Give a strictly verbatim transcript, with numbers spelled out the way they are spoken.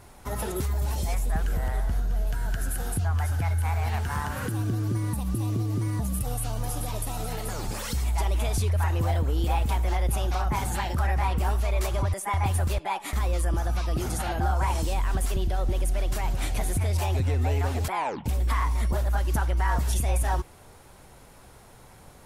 Tastes so good. So much, you got a tat in her mouth. Johnny Kush, you can find me where the weed at. Captain of the team, ball passes like a quarterback. Young fitted nigga with the snapback, so get back. High as a motherfucker, you just on a low rack. Yeah, I'm a skinny dope nigga spinning crack. Cause this Kush gang can get laid on your back. Ha, what the fuck you talking about? She say something.